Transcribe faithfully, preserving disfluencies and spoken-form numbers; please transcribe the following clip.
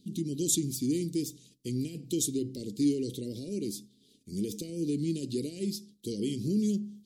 últimos dos incidentes en actos del Partido de los Trabajadores. En el estado de Minas Gerais, todavía en junio,